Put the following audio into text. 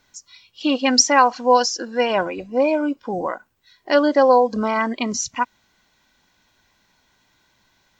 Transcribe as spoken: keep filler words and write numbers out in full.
He himself was very, very poor, a little old man in spectacles